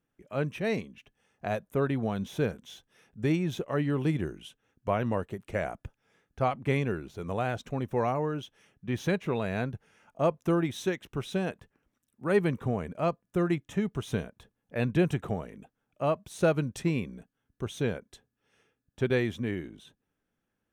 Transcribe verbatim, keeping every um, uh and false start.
unchanged at thirty-one cents. These are your leaders by market cap. Top gainers in the last twenty-four hours, Decentraland up thirty-six percent, Ravencoin up thirty-two percent, and Dentacoin up seventeen percent. Today's news.